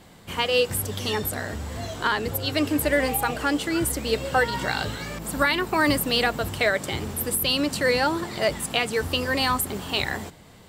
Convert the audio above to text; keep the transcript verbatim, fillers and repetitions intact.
Headaches to cancer. Um, it's even considered in some countries to be a party drug. So rhino horn is made up of keratin. It's the same material as your fingernails and hair.